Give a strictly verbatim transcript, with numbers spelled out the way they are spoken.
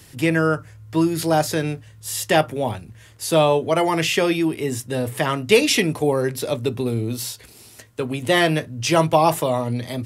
beginner blues lesson, step one. So what I want to show you is the foundation chords of the blues that we then jump off on and